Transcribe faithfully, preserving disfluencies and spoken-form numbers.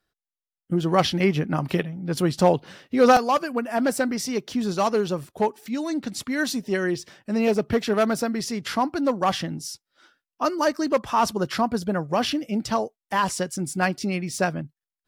who's a Russian agent. No, I'm kidding. That's what he's told. He goes, I love it when M S N B C accuses others of, quote, fueling conspiracy theories. And then he has a picture of M S N B C, Trump and the Russians. Unlikely but possible that Trump has been a Russian intel asset since nineteen eighty-seven.